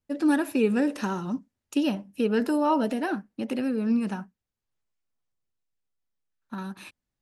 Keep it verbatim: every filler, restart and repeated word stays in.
जब तुम्हारा फेयरवेल था, ठीक है, फेयरवेल तो हुआ होगा तेरा, या तेरा फेयरवेल नहीं था? हाँ।